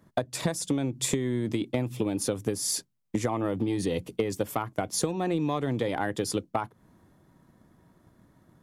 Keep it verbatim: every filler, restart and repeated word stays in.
a testament to the influence of this genre of music is the fact that so many modern day artists look back